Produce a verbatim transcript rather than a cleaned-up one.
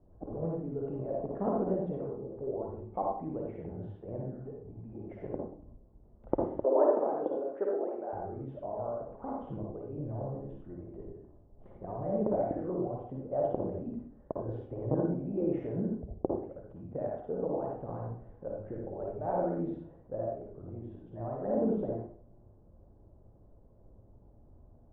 I'm going to be looking at the confidence interval for the population and the standard deviation. The lifetimes of triple A batteries are approximately normally distributed. Now, a manufacturer wants to estimate the standard deviation, which are key text, of the lifetime of triple A batteries that it produces. Now, a random sample